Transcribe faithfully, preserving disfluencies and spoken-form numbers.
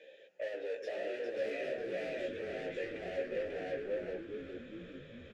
As a time they have